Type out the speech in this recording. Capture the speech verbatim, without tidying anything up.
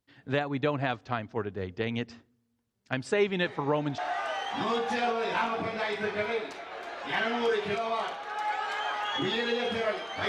that we don't have time for today. Dang it. I'm saving it for Romans.